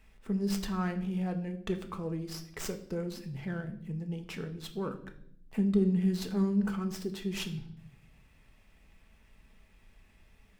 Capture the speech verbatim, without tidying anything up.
From this time he had no difficulties except those inherent in the nature of his work and in his own constitution.